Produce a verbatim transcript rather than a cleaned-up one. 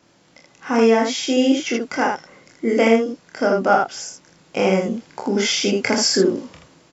Hiyashi Chuka Lamb Kebabs and Kushikatsu